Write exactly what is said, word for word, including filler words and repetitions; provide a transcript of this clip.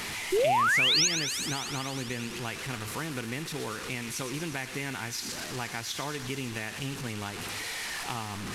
And so Ian has not, not only been like kind of a friend, but a mentor. And so even back then, I, like I started getting that inkling, like, um,